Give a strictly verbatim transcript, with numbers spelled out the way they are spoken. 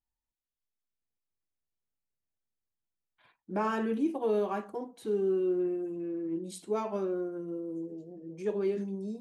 Ben, le livre euh, raconte euh, l'histoire euh, du Royaume-Uni